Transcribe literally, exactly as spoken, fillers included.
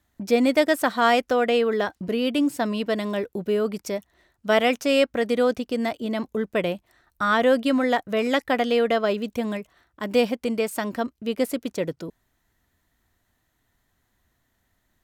ജനിതകസഹായത്തോടെയുള്ള breeding സമീപനങ്ങൾ ഉപയോഗിച്ച് വരൾച്ചയെ പ്രതിരോധിക്കുന്ന ഇനം ഉൾപ്പെടെ ആരോഗ്യമുള്ള വെള്ളക്കടലയുടെ വൈവിധ്യങ്ങൾ അദ്ദേഹത്തിന്റെ സംഘം വികസിപ്പിച്ചെടുത്തു.